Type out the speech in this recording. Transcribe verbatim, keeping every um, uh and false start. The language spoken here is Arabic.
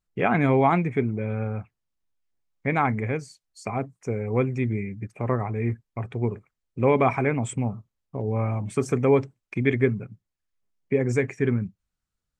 يعني هو عندي في ال- هنا على الجهاز ساعات آه، والدي بي- بيتفرج على ايه ارطغرل، اللي هو بقى حاليا عثمان. هو المسلسل دوت كبير جدا، في اجزاء كتير منه.